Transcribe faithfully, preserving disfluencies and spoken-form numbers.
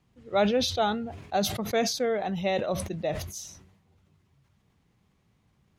Rajasthan as professor and head of the Defts.